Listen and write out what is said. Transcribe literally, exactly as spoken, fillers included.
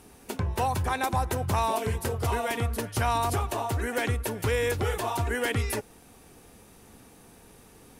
For carnival to come, we ready to jump, we ready to wave, we ready to